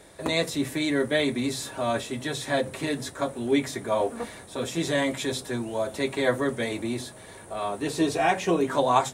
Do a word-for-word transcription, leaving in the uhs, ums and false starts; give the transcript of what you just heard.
Nancy feed her babies. Uh, she just had kids a couple of weeks ago, so she's anxious to uh, take care of her babies. Uh, this is actually colostrum.